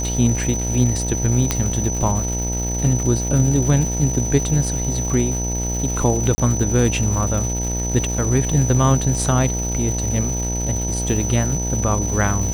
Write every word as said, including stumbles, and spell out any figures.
he entreated Venus to permit him to depart, and it was only when, in the bitterness of his grief, he called upon the Virgin Mother, that a rift in the mountain side appeared to him, and he stood again above ground.